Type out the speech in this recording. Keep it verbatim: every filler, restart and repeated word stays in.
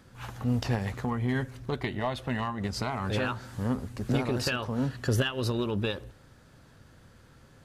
Okay, come over here. Look at, you're always putting your arm against that, aren't you? Yeah. yeah get that you can nice tell because that was a little bit